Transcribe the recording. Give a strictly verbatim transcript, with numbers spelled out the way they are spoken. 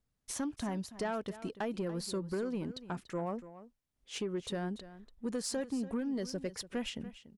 Sometimes doubt if the idea was so brilliant after all, she returned, with a certain grimness of expression.